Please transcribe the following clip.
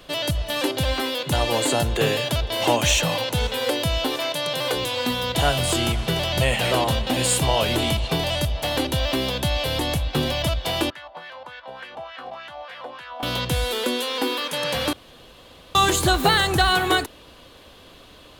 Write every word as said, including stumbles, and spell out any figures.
نوازنده پاشا، تنظیم مهران اسماعیلی. تفنگ در